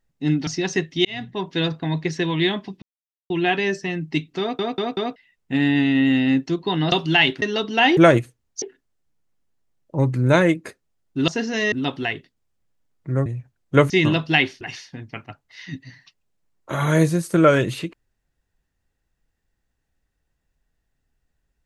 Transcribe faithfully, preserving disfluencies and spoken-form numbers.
en realidad hace tiempo, pero como que se volvieron populares en TikTok. Eh, ¿tú conoces Love Live? ¿Love Live? Live. Odd like. ¿Lo haces eh, Love Live? Love, love, Sí, no. Love Live, Live, perdón. Ah, es esta la de Chic.